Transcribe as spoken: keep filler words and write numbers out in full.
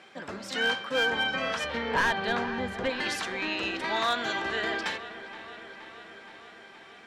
The rooster crows right down this Bay Street, one little bit